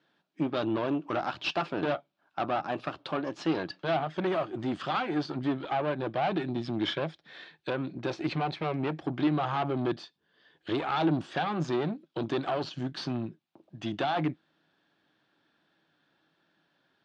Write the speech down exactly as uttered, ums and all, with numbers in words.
über neun oder acht Staffeln. Ja. Aber einfach toll erzählt. Ja, finde ich auch. Die Frage ist, und wir arbeiten ja beide in diesem Geschäft, ähm, dass ich manchmal mehr Probleme habe mit realem Fernsehen und den Auswüchsen, die da